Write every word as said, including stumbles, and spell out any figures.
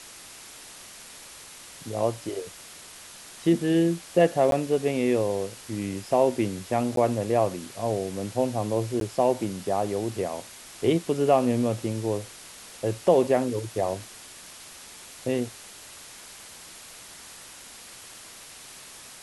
了解。其实，在台湾这边也有与烧饼相关的料理，然后我们通常都是烧饼夹油条。诶，不知道你有没有听过？呃，豆浆油条。诶，